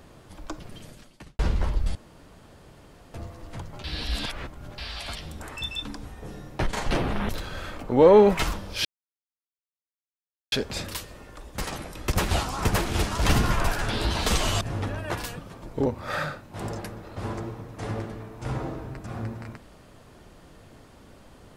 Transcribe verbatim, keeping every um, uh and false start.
Whoa. Shit. Oh.